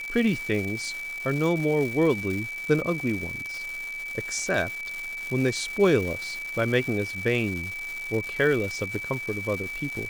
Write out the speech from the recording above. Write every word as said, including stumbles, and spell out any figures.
Pretty things are no more worldly than ugly ones, except when they spoil us by making us vain or careless of the comfort of other people.